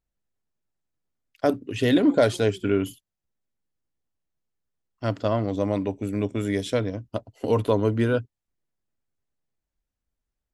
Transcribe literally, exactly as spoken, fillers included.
Ha, şeyle mi karşılaştırıyoruz? Ha, tamam, o zaman dokuz bin dokuz yüz geçer ya. Ha, ortalama biri.